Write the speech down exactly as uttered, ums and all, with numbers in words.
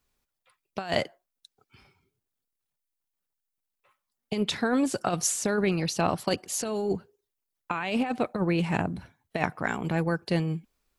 But in terms of serving yourself, like, so I have a rehab background. I worked in